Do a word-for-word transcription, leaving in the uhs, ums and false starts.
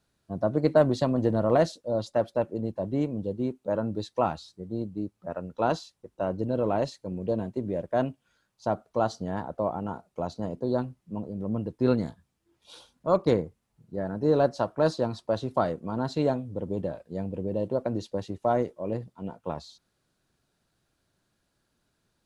Nah, tapi kita bisa mengeneralize step-step ini tadi menjadi parent-based class. Jadi di parent class kita generalize, kemudian nanti biarkan subclass-nya atau anak kelasnya itu yang mengimplement detailnya. Oke, ya nanti let subclass yang specify. Mana sih yang berbeda? Yang berbeda itu akan dispecify oleh anak kelas.